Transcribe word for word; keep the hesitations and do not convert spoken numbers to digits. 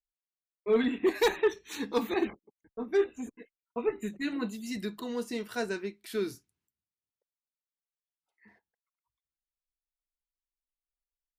Oui, en fait, en fait, c'est en fait, c'est tellement difficile de commencer une phrase avec quelque chose.